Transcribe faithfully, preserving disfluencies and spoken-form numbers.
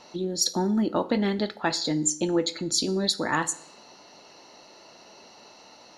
used only open-ended questions in which consumers were asked